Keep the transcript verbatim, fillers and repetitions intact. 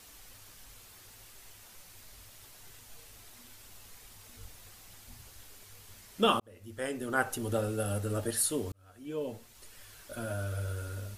No, beh, dipende un attimo dal- dalla persona. Io eh,